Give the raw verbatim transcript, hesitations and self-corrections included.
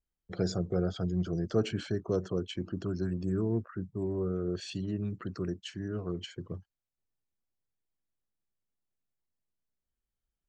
Après, c'est un peu à la fin d'une journée. Toi, tu fais quoi, toi? Tu es plutôt jeux vidéo, plutôt euh, film, plutôt lecture, euh, tu fais quoi?